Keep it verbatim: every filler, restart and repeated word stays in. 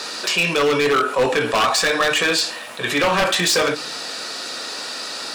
seventeen millimeter open box end wrenches, and if you don't have two seventeen